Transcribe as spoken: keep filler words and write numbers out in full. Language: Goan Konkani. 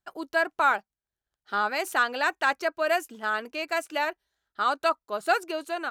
उतर पाळ. हांवें सांगलां ताचे परस ल्हान केक आसल्यार हांव तो कसोच घेवचों ना.